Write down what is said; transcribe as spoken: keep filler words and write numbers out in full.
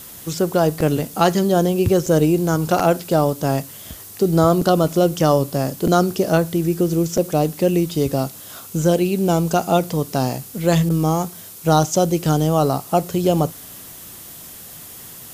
और सब्सक्राइब कर लें। आज हम जानेंगे कि ज़रीर नाम का अर्थ क्या होता है, तो नाम का मतलब क्या होता है। तो नाम के अर्थ टीवी को ज़रूर सब्सक्राइब कर लीजिएगा। ज़रीर नाम का अर्थ होता है रहनुमा, रास्ता दिखाने वाला। अर्थ या मत